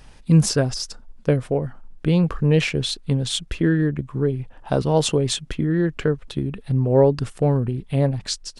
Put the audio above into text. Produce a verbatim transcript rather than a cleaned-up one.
Incest, therefore, being pernicious in a superior degree, has also a superior turpitude and moral deformity annexed